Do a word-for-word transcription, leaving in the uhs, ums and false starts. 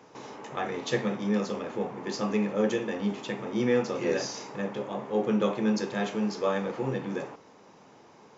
I may check my emails on my phone. If it's something urgent, I need to check my emails, I'll do that. And I have to open documents, attachments via my phone, I do that.